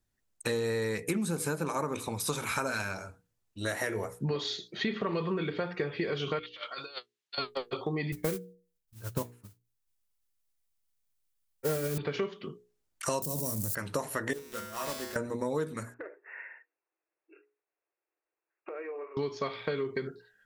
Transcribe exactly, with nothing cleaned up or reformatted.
آه، ايه المسلسلات العربي ال خمستاشر حلقة لا حلوة؟ بص، في في رمضان اللي فات كان في اشغال شقه كوميدي حلو. ده تحفة. آه، انت شفته؟ اه طبعا ده كان تحفة جدا، العربي كان مموتنا. ايوه مظبوط، صح، حلو كده.